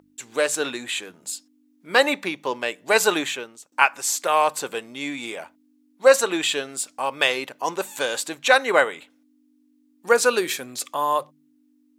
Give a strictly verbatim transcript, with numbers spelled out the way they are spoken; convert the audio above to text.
resolutions. Many people make resolutions at the start of a new year. Resolutions are made on the first of January. Resolutions are